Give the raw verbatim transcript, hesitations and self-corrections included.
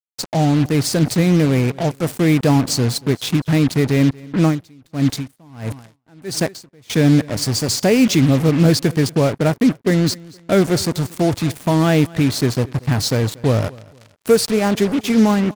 on the centenary of the Three Dancers, which he painted in nineteen twenty-five. And this exhibition, this is a staging of most of his work, but I think brings over sort of forty-five pieces of Picasso's work. Firstly, Andrew, would you mind